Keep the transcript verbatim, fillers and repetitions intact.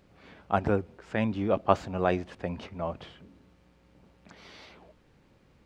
and they'll send you a personalized thank you note.